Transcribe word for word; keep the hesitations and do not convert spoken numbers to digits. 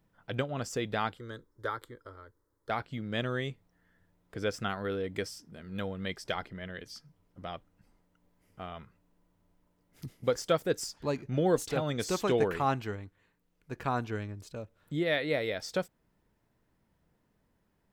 I don't want to say document docu uh, documentary, because that's not really. I guess no one makes documentaries about. Um, but stuff that's like more of stuff, telling a stuff story. Stuff like The Conjuring, The Conjuring and stuff. Yeah, yeah, yeah. Stuff.